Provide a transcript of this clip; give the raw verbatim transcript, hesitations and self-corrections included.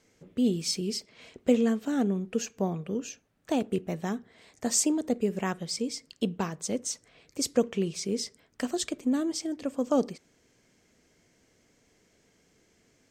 Ποίησης περιλαμβάνουν τους πόντους, τα επίπεδα, τα σήματα επιβράβευσης, οι budgets, τις προκλήσεις, καθώς και την άμεση ανατροφοδότηση.